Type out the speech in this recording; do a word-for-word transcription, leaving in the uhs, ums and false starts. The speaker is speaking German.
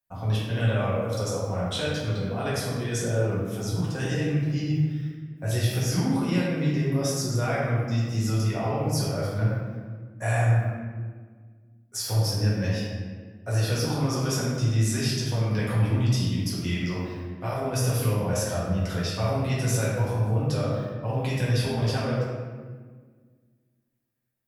Ach, und ich bin ja da öfters auch mal im Chat mit dem Alex von D S L und versuche da irgendwie also, ich versuche irgendwie dem was zu sagen und die die so die Augen zu öffnen. Ähm es funktioniert nicht. Also, ich versuche immer so 'n bisschen die die Sicht von der Community ihm zu geben, so: „Warum ist der Floorpreis grad niedrig? Warum geht es seit Wochen runter? Warum geht der nicht hoch?“ Und ich habe halt